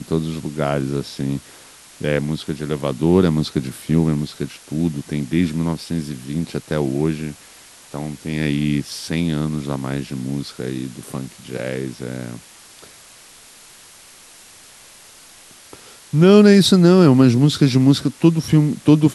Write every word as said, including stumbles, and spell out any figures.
em todos os lugares, assim. É música de elevador, é música de filme, é música de tudo. Tem desde mil novecentos e vinte até hoje. Então tem aí cem anos a mais de música aí do funk jazz. É... Não, não é isso não. É umas músicas de música, todo filme, todo